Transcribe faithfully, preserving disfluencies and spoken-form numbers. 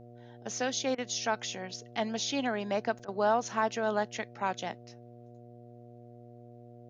Associated structures and machinery make up the Wells Hydroelectric Project.